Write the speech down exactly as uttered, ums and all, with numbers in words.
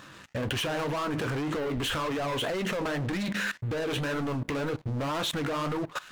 En toen zei Helwani tegen Rico, ik beschouw jou als een van mijn drie baddest men on the planet, naast Ngannou.